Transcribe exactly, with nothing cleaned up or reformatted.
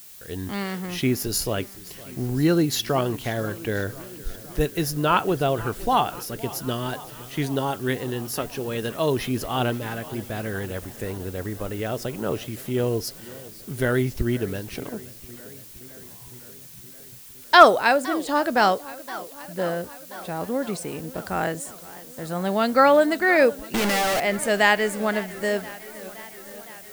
And mm-hmm. she's this like really strong character that is not without her flaws. Like it's not, she's not written in such a way that, oh, she's automatically better at everything than everybody else. Like, no, she feels very three-dimensional. Oh, I was going to talk about the child orgy scene because there's only one girl in the group, you know, and so that is one of the